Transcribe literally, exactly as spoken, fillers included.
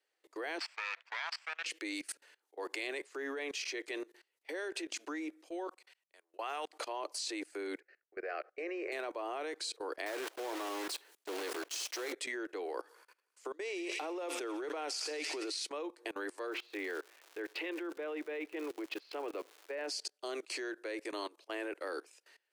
grass-fed, grass-finished beef, organic free-range chicken, heritage breed pork, and wild-caught seafood without any antibiotics or added hormones, delivered straight to your door. For me, I love their ribeye steak with a smoke and reverse sear, their tender belly bacon, which is some of the best uncured bacon on planet Earth,